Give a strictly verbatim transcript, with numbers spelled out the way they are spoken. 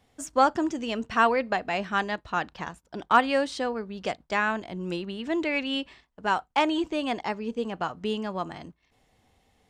Welcome to the Empowered by Baihana podcast, an audio show where we get down and maybe even dirty about anything and everything about being a woman.